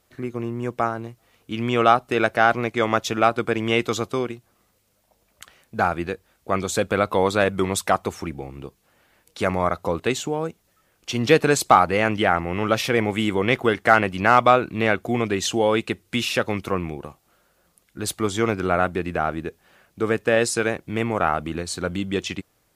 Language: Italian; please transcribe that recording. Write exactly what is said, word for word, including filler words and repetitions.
con il mio pane, il mio latte e la carne che ho macellato per i miei tosatori? Davide, quando seppe la cosa, ebbe uno scatto furibondo. Chiamò a raccolta i suoi. Cingete le spade e andiamo, non lasceremo vivo né quel cane di Nabal né alcuno dei suoi che piscia contro il muro. L'esplosione della rabbia di Davide dovette essere memorabile se la Bibbia ci